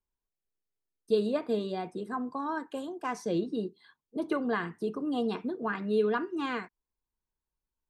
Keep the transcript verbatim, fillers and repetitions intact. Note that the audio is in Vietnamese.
Chị á thì, à, chị không có kén ca sĩ gì, nói chung là chị cũng nghe nhạc nước ngoài nhiều lắm nha.